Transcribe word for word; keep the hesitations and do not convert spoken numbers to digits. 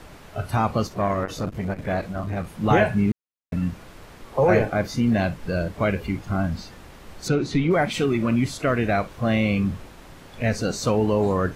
a tapas bar or something like that, and they'll have live yeah. music. And oh I, yeah, I've seen that uh, quite a few times. So, so you actually, when you started out playing as a solo or